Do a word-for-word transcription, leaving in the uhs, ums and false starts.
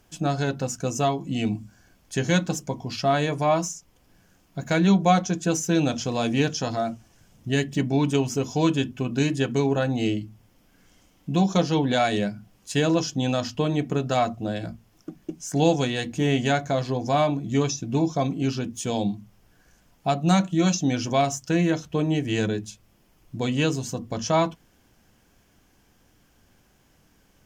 на гэта сказаў ім: «Ці гэта спакушае вас? А калі ўбачыце Сына чалавечага, які будзе ўзыходзіць туды, дзе быў раней. Дух ажыўляе, цела ж ні на што не прыдатнае. Словы, якія я кажу вам, ёсць духам і жыццём. Аднак ёсць між вас тыя, хто не верыць, бо Езус ад пачатку